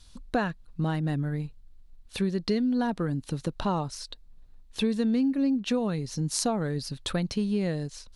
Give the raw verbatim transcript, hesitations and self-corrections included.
Look back, my memory, through the dim labyrinth of the past, through the mingling joys and sorrows of twenty years.